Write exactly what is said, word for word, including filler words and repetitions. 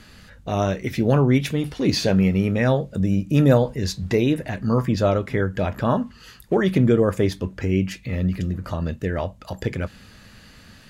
Uh, if you want to reach me, please send me an email. The email is dave at murphys auto care dot com, or you can go to our Facebook page and you can leave a comment there. I'll, I'll pick it up.